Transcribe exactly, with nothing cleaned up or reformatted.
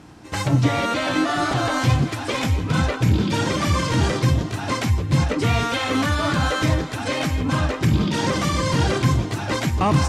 आप